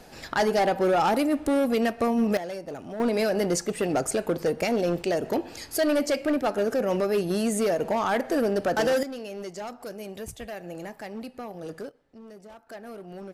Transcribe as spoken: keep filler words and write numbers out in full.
அதிகாரப்பூர்வ அறிவிப்பு, விண்ணப்பம், வலைதளம் மூணுமே வந்து டிஸ்கிரிப்ஷன் பாக்ஸில் கொடுத்துருக்கேன், லிங்க்ல இருக்கும். ஸோ நீங்கள் செக் பண்ணி பார்க்குறதுக்கு ரொம்பவே ஈஸியாக இருக்கும். அடுத்தது வந்து பார்த்தா, அதாவது நீங்கள் இந்த ஜாப்க்கு வந்து இன்ட்ரெஸ்டடாக இருந்தீங்கன்னா கண்டிப்பாக உங்களுக்கு இந்த ஜாப்க்கான ஒரு மூணு